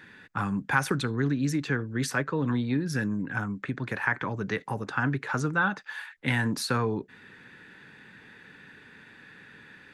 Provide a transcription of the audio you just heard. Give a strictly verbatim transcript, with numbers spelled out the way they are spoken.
Um, passwords are really easy to recycle and reuse, and um, people get hacked all the day, all the time because of that. And so